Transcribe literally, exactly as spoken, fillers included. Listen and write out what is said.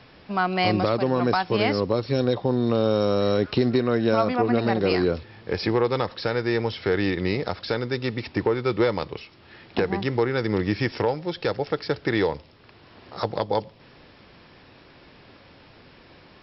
Με τα άτομα με σφαιρινοπάθεια έχουν ε, κίνδυνο για πρόβλημα, πρόβλημα με την καρδιά. καρδιά. Ε, σίγουρα όταν αυξάνεται η αιμοσφαιρίνη, αυξάνεται και η πηχτικότητα του αίματος. Και uh -huh. από εκεί μπορεί να δημιουργηθεί θρόμβος και απόφραξη αρτηριών. Από, από,